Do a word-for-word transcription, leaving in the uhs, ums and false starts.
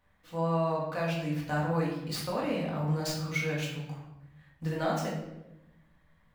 В каждой второй истории, а у нас их уже штук двенадцать,